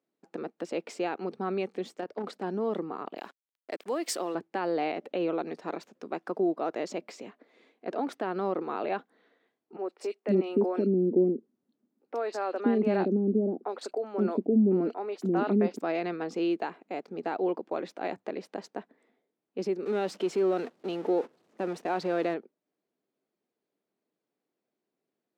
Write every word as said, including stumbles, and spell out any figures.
välttämättä seksiä, mutta mä oon miettinyt sitä, että onko tämä normaalia. Että voiko olla tälleen, että ei olla nyt harrastettu vaikka kuukauteen seksiä. Että onko tämä normaalia, mutta sitten niin kun, toisaalta mä en tiedä, onko se kummunut mun omista tarpeista vai enemmän siitä, että mitä ulkopuolista ajattelisi tästä. Ja sitten myöskin silloin niin kun, tämmöisten asioiden